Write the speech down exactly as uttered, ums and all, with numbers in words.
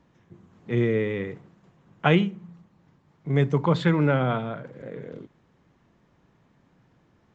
Eh, ahí me tocó hacer una... Eh,